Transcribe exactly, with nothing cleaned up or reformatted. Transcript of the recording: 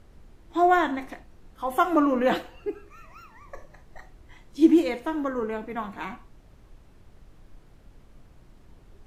เพราะว่าเนี่ยเขาฟังบรรลุเรื่อง จี พี เอส ฟังบรรลุเรื่องพี่น้องคะ